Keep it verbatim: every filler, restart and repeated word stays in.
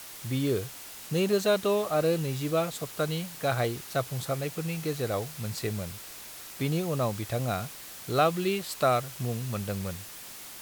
बियो नैरोजा द' आरो नैजिबा सप्तानि गाहाय जाफुंसारनायफोरनि गेजेराव मोनसेमोन, बिनि उनाव बिथाङा लावली स्टार मुं मोनदोंमोन।